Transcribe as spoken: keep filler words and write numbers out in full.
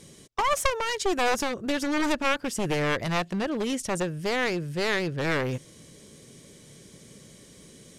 Also, mind you, though, so there's a little hypocrisy there in that the Middle East has a very, very, very